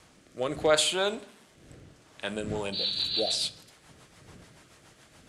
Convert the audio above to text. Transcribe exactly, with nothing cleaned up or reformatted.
One question, and then we'll end it. Yes.